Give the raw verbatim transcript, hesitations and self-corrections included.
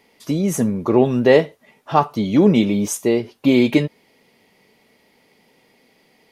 diesem Grunde hat die Juniliste gegen